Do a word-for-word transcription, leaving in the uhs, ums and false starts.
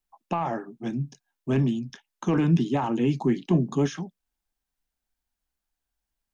巴尔文闻名，哥伦比亚雷鬼动歌手。